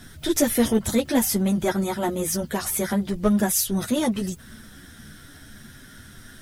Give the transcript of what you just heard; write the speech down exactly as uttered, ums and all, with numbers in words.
Tout à fait retrait que la semaine dernière, la maison carcérale de Bangassou réhabilitée.